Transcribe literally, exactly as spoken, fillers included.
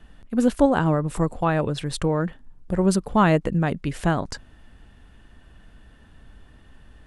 It was a full hour before quiet was restored, but it was a quiet that might be felt.